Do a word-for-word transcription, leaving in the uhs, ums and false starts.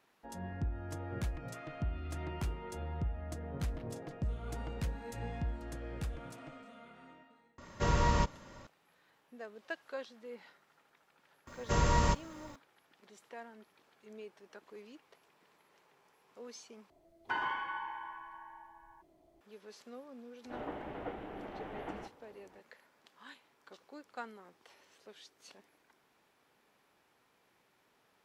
Да, вот так каждый, каждую зиму ресторан имеет вот такой вид. Осень. Его снова нужно приводить в порядок. Ай, какой канат, слушайте.